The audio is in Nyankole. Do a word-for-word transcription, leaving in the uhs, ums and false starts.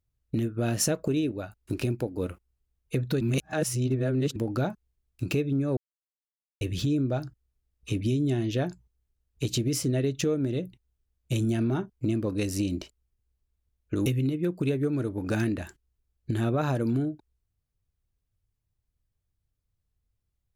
nibibaasa kuriibwa nk'empogoro. Ebitogi azire byabine emboga nk'ebinyobwa, ebihimba, ebyenyanja, ekibisi nari ekyomire, enyama n'emboga ezindi. Ebi n'ebyokurya by'omuri Buganda. Nihaba harimu